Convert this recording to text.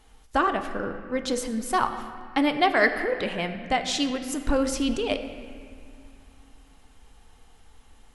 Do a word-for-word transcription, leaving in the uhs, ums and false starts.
thought of her riches himself, and it never occurred to him that she would suppose he did.